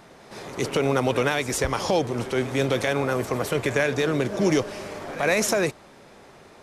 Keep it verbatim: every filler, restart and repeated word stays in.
Esto en una motonave que se llama Hope, lo estoy viendo acá en una información que trae el diario El Mercurio. Para esa